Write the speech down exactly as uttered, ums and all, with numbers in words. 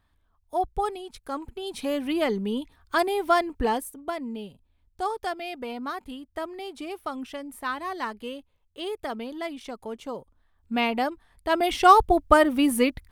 ઓપ્પોની જ કંપની છે રિયલમી અને વનપ્લસ બંને. તો તમે બેમાંથી તમને જે ફંક્શન સારા લાગે એ તમે લઈ શકો છો. મૅડમ તમે શૉપ ઉપર વિઝિટ